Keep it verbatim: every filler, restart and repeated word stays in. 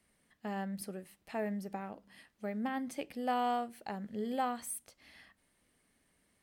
um, sort of poems about romantic love, um, lust,